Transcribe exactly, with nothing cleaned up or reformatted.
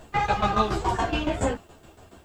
Mag-host.